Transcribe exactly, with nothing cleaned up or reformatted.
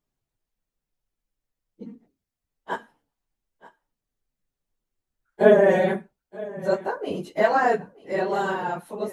É, exatamente. Ela, ela falou